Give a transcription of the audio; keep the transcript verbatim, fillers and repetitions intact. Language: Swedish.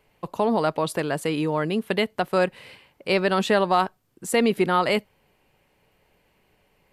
Stockholm håller på att ställa sig i ordning för detta, för även om själva semifinal ett